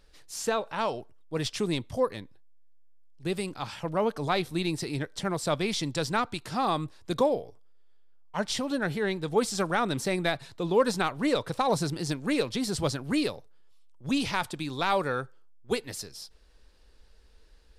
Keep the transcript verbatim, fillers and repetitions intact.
sell out what is truly important. Living a heroic life leading to eternal salvation does not become the goal. Our children are hearing the voices around them saying that the Lord is not real. Catholicism isn't real. Jesus wasn't real. We have to be louder witnesses.